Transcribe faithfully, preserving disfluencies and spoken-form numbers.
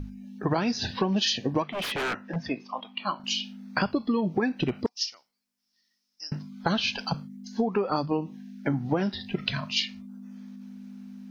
Rise from the rocking chair and sits on the couch. Apple Bloom went to the bookshop and patched a photo album and went to the couch.